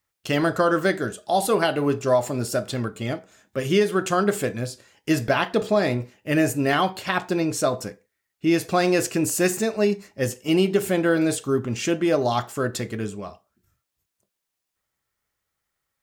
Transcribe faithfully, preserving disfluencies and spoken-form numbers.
Cameron Carter-Vickers also had to withdraw from the September camp, but he has returned to fitness, is back to playing, and is now captaining Celtic. He is playing as consistently as any defender in this group and should be a lock for a ticket as well.